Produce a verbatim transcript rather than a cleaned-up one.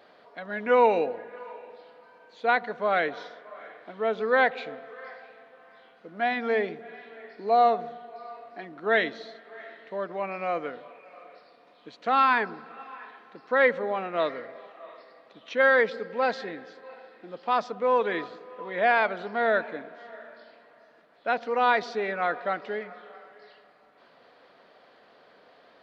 and renewal, sacrifice, and resurrection, but mainly love and grace toward one another. It's time to pray for one another, to cherish the blessings and the possibilities that we have as Americans. That's what I see in our country.